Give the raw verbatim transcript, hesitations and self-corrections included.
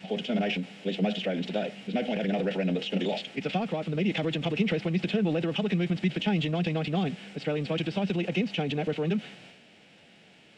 for determination, at least for most Australians today. There's no point having another referendum that's going to be lost. It's a far cry from the media coverage and public interest when Mister Turnbull led the Republican movement's bid for change in nineteen ninety-nine. Australians voted decisively against change in that referendum.